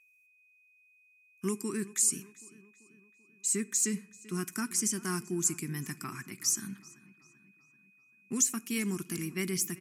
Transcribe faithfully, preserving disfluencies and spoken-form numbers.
Luku yksi. Syksy tuhatkaksisataakuusikymmentäkahdeksan. Usva kiemurteli vedestä